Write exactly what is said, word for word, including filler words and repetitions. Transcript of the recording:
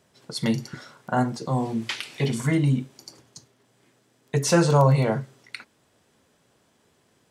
That's me. And um, it really, it says it all here.